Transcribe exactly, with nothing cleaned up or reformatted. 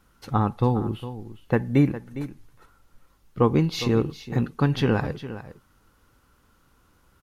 are those that deal provincial and country life.